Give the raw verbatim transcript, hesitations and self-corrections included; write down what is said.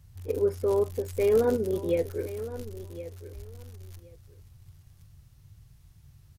It was sold to Salem Media Group.